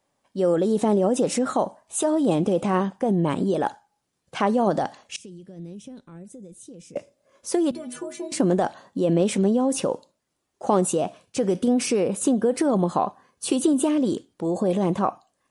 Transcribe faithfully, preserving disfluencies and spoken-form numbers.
有了一番了解之后，萧衍对他更满意了。他要的是一个能生儿子的妾室，所以对出身什么的也没什么要求。况且这个丁氏性格这么好，娶进家里不会乱套，